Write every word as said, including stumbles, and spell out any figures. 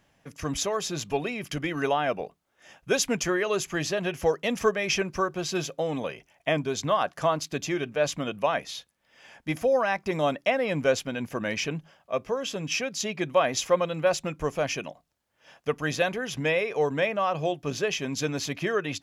from sources believed to be reliable. This material is presented for information purposes only and does not constitute investment advice. Before acting on any investment information, a person should seek advice from an investment professional. The presenters may or may not hold positions in the securities